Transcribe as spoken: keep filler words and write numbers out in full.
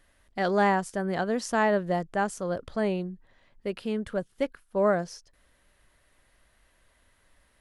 At last, on the other side of that desolate plain, they came to a thick forest.